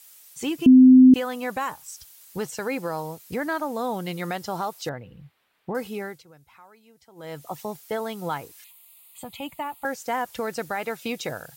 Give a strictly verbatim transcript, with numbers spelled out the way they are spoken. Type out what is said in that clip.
so you can keep feeling your best. With Cerebral, you're not alone in your mental health journey. We're here to empower you to live a fulfilling life. So take that first step towards a brighter future.